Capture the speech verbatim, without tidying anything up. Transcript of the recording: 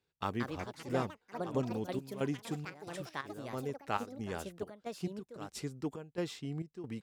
আমি ভাবছিলাম আমার নতুন বাড়ির জন্য কিছু সেরা মানের তার নিয়ে আসবো, কিন্তু কাছের দোকানটায় সীমিত বিকল্প